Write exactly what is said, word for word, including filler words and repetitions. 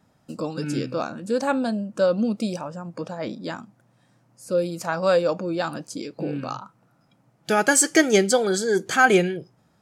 成功的阶段、嗯、就是他们的目的好像不太一样，所以才会有不一样的结果吧、嗯、对啊，但是更严重的是他连